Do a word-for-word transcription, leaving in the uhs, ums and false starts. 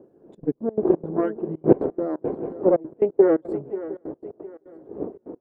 So the current of the marketing is around, but I think there are some